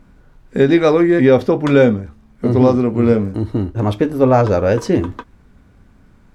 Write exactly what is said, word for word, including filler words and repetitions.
Ε, λίγα λόγια για αυτό που λέμε, για τον mm-hmm. Λάζαρο που λέμε. Mm-hmm. Θα μας πείτε τον Λάζαρο, έτσι.